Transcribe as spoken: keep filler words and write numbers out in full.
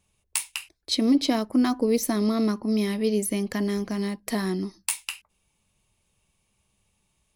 Kimu kyakuna ku bisaamu amakumi abiri zenkanankana ttaano.